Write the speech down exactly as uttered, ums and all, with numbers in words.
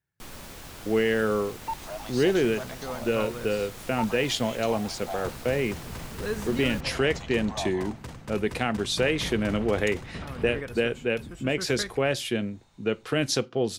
where really the, the, the foundational elements of our faith, we're being tricked into uh, the conversation in a way that, that, that makes us question the principles